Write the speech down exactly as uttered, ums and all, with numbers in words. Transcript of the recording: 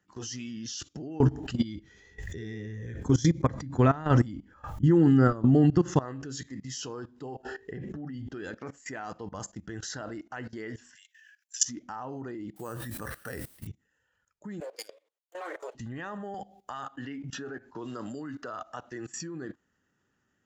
così sporchi, eh, così particolari in un mondo fantasy che di solito è pulito e aggraziato, basti pensare agli elfi, così aurei, quasi perfetti. Quindi noi continuiamo a leggere con molta attenzione